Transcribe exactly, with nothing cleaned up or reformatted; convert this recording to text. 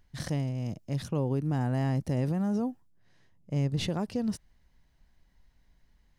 איך, איך להוריד מעליה את האבן הזו, ושרק ינסו.